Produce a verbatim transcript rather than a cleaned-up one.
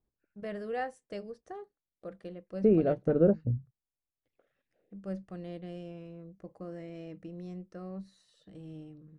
¿Verduras te gusta? Porque le puedes Sí, poner las verduras también, sí. le puedes poner eh, un poco de pimientos, em,